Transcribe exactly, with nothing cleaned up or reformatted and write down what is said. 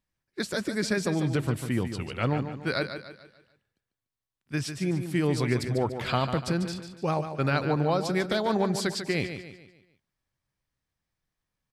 Just, I think this has a little different feel to it. I don't. I, I, this team feels like it's more competent well, than that one was, and yet that one won six games.